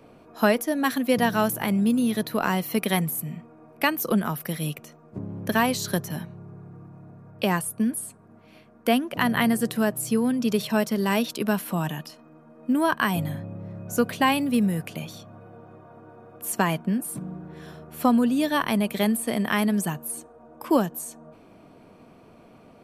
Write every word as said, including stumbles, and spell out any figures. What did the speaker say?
Heute machen wir daraus ein Mini-Ritual für Grenzen. Ganz unaufgeregt. Drei Schritte. Erstens, denk an eine Situation, die dich heute leicht überfordert. Nur eine, so klein wie möglich. Zweitens, formuliere eine Grenze in einem Satz. Kurz.